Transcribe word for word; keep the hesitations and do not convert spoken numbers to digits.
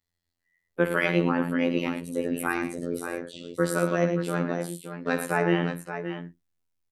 But for anyone, for any interested in science and research, we're so glad you joined us. Let's dive in. Let's dive in.